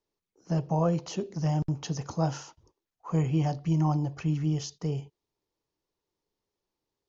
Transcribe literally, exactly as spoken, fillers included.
The boy took them to the cliff where he had been on the previous day.